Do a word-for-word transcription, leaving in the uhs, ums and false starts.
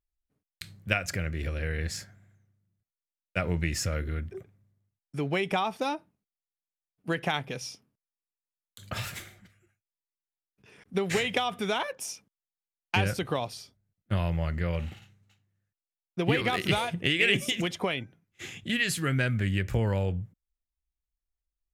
That's going to be hilarious. That will be so good. The week after, Rikakis. The week after that, Astacross. Oh my god. The week you, after that, gonna, is Witch Queen. You just remember your poor old